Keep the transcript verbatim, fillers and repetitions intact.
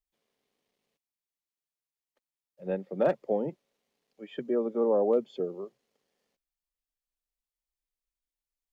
And then from that point, we should be able to go to our web server.